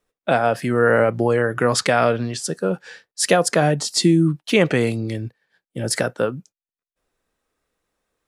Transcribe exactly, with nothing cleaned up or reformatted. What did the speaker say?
uh, if you were a boy or a Girl Scout, and it's like a Scout's Guide to Camping, and you know it's got the